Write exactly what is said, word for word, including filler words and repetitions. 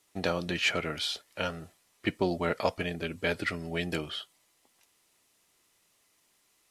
down the shutters, and people were opening their bedroom windows.